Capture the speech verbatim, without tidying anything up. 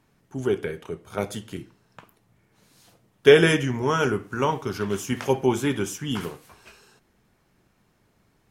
pouvait être pratiquée. Tel est du moins le plan que je me suis proposé de suivre.